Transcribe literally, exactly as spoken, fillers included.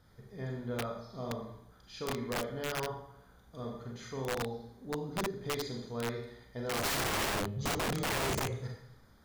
and uh, um, show you right now. Um, control, we'll hit the paste and play, and then I'll